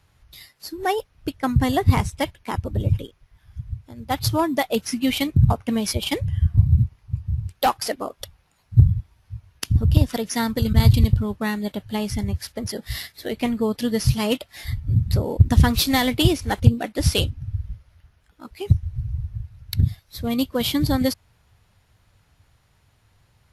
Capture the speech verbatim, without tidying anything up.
So my P I C compiler has that capability, and that's what the execution optimization talks about. Okay, for example, imagine a program that applies an expensive. So you can go through the slide. So the functionality is nothing but the same. Okay. So any questions on this?